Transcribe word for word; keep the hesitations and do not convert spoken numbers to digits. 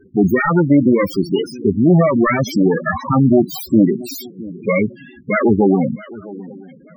The job of V B S is this. If you had last year one hundred students, okay, that was a win.